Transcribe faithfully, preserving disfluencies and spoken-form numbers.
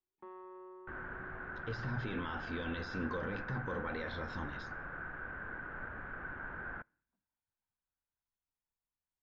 Esta afirmación es incorrecta por varias razones.